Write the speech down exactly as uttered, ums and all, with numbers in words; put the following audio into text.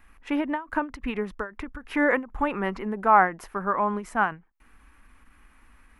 She had now come to Petersburg to procure an appointment in the Guards for her only son.